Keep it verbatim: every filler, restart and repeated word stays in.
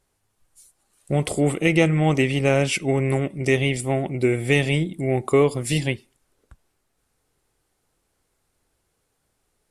On trouve également des villages au nom dérivant de Véry ou encore Viry.